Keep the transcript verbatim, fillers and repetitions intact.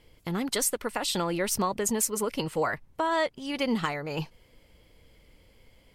And I'm just the professional your small business was looking for. But you didn't hire me.